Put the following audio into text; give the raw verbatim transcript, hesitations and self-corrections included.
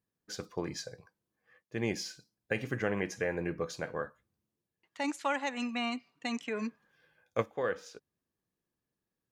of policing. Denise, thank you for joining me today on the New Books Network. Thanks for having me. Thank you. Of course.